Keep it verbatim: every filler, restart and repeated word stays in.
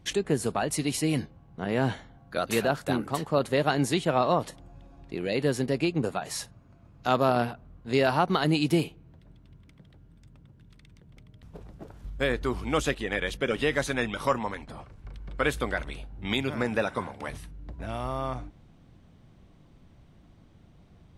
Stücke, sobald sie dich sehen. Naja, Gott wir dachten, Concord wäre ein sicherer Ort. Die Raider sind der Gegenbeweis. Aber wir haben eine Idee. Eh, tú, no sé quién eres, pero llegas en el mejor momento. Preston Garvey, Minutemen de la Commonwealth. No.